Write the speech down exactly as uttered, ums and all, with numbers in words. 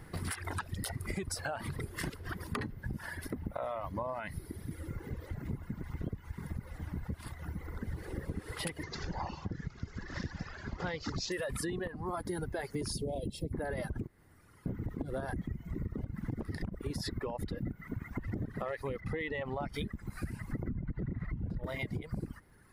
It's uh, oh my. Check it. Oh. Oh, you can see that Z-Man right down the back of this throat. Check that out. Look at that. He scoffed it. I reckon we were pretty damn lucky to land him.